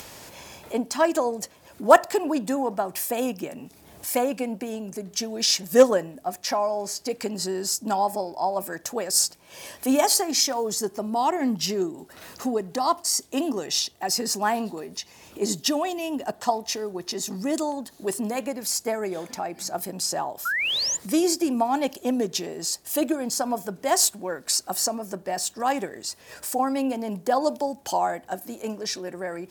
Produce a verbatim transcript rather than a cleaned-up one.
entitled, "What Can We Do About Fagin?" Fagin being the Jewish villain of Charles Dickens's novel Oliver Twist. The essay shows that the modern Jew who adopts English as his language is joining a culture which is riddled with negative stereotypes of himself. These demonic images figure in some of the best works of some of the best writers, forming an indelible part of the English literary